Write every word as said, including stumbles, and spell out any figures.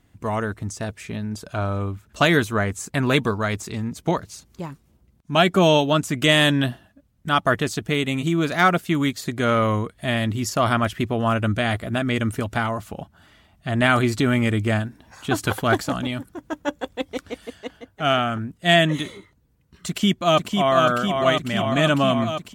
broader conceptions of players' rights and labor rights in sports. Yeah. Michael, once again, not participating. He was out a few weeks ago, and he saw how much people wanted him back, and that made him feel powerful. And now he's doing it again, just to flex on you. Um, and to keep up to keep our, up, keep our white male minimum,